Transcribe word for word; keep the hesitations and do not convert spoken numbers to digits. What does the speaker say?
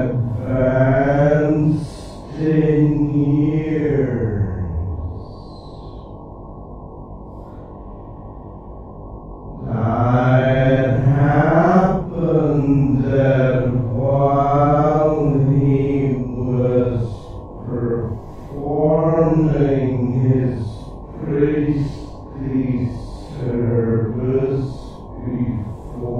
Advanced in years. It happened that while he was performing his priestly service before